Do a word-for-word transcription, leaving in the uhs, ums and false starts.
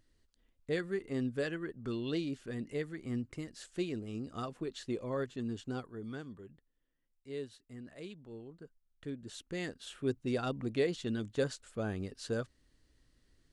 Every inveterate belief and every intense feeling of which the origin is not remembered is enabled to dispense with the obligation of justifying itself